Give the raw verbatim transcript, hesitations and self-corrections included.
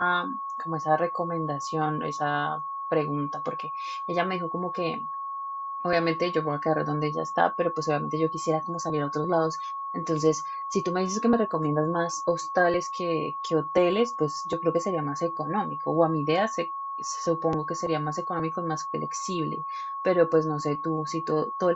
como esa recomendación, esa pregunta, porque ella me dijo como que obviamente yo voy a quedar donde ella está, pero pues obviamente yo quisiera como salir a otros lados. Entonces, si tú me dices que me recomiendas más hostales que, que hoteles, pues yo creo que sería más económico. O a mi idea se, supongo que sería más económico y más flexible. Pero pues no sé tú, si todo, todo